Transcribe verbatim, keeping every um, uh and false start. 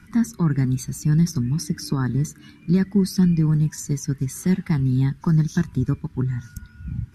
Estas organizaciones homosexuales le acusan de un exceso de cercanía con el Partido Popular.